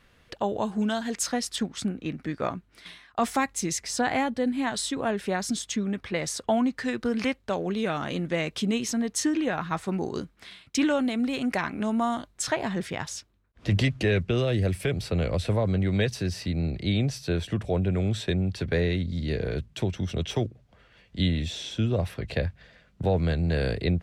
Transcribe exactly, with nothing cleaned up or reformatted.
over et hundrede og halvtreds tusind indbyggere. Og faktisk så er den her syvoghalvfjerdsende tyvende plads oven i købet lidt dårligere, end hvad kineserne tidligere har formået. De lå nemlig engang nummer treoghalvfjerds. Det gik bedre i halvfemserne, og så var man jo med til sin eneste slutrunde nogensinde tilbage i to tusind og to i Sydafrika, hvor man endte